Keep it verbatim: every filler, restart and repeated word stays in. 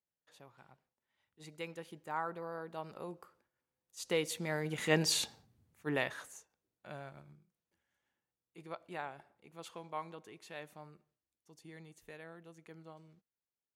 zou gaan. Dus ik denk dat je daardoor dan ook steeds meer je grens verlegt. Uh, ik, wa- ja, ik was gewoon bang dat ik zei van tot hier niet verder, dat ik hem dan